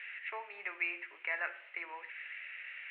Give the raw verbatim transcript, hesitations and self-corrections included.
show me the way to Gallop Stables.